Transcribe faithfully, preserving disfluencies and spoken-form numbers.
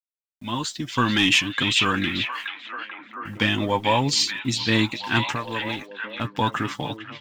Most information concerning Ben Wa Bos is vague and probably apocryphal.